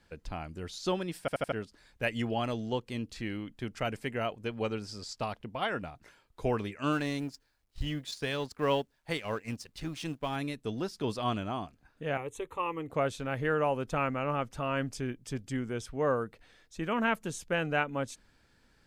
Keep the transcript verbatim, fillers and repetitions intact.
at time. There's so many factors that you want to look into to try to figure out that whether this is a stock to buy or not. Quarterly earnings, huge sales growth. Hey, are institutions buying it? The list goes on and on. Yeah, it's a common question. I hear it all the time. I don't have time to, to do this work. So you don't have to spend that much